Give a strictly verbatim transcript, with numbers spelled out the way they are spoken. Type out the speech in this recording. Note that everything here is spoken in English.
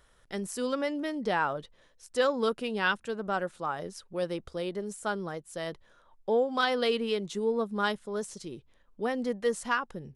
And Suleiman bin Daud, still looking after the butterflies, where they played in the sunlight, said, "O my lady and jewel of my felicity, when did this happen?